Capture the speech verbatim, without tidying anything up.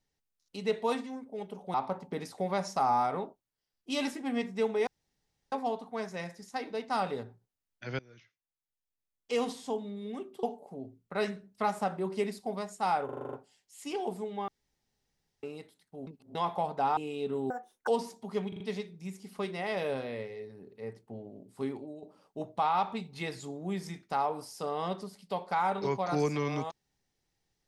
E depois de um encontro com o Papa, tipo, eles conversaram e ele simplesmente deu meia volta com o exército e saiu da Itália. É verdade. Eu sou muito louco pra, pra saber o que eles conversaram. Se houve uma... tipo, não acordaram, ou porque muita gente diz que foi, né, é, é, tipo, foi o, o Papa, Jesus e tal, os santos que tocaram no Tocou coração no, no...